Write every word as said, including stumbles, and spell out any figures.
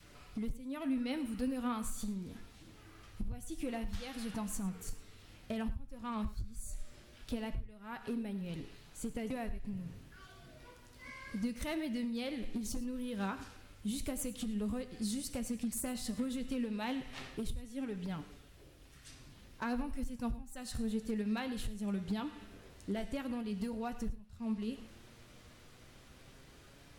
Le Seigneur lui-même vous donnera un signe. Voici que la Vierge est enceinte. Elle enfantera un fils, qu'elle appellera Emmanuel, c'est-à-dire avec nous. De crème et de miel, il se nourrira, jusqu'à ce qu'il, re... jusqu'à ce qu'il sache rejeter le mal et choisir le bien. Avant que cet enfant sache rejeter le mal et choisir le bien, la terre dont les deux rois te font trembler